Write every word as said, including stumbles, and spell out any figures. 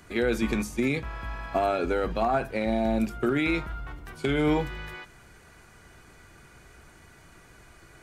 here, as you can see, uh, they're a bot. And three, two.